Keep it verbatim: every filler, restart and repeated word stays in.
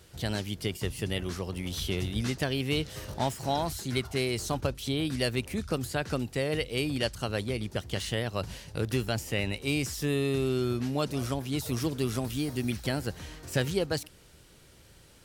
Qu'un invité exceptionnel aujourd'hui. Il est arrivé en France, il était sans papier, il a vécu comme ça, comme tel, et il a travaillé à l'hypercachère de Vincennes. Et ce mois de janvier, ce jour de janvier deux mille quinze, sa vie a basculé.